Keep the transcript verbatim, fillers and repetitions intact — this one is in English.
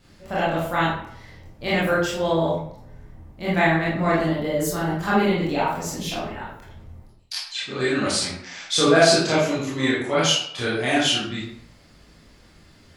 put up a front in a virtual environment more than it is when I'm coming into the office and showing up. It's really interesting. So that's a tough one for me to question, to answer. Be,